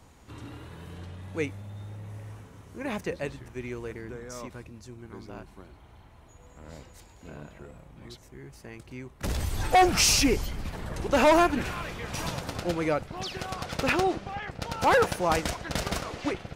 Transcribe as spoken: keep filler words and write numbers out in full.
Wait. I'm gonna have to edit the video later and see if I can zoom in on that. Alright. Uh, move through. Thank you. Oh shit! What the hell happened? Oh my god. What the hell? Firefly? Wait.